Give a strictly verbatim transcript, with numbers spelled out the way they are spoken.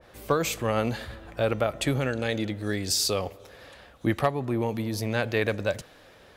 First run at about two hundred ninety degrees, so we probably won't be using that data, but that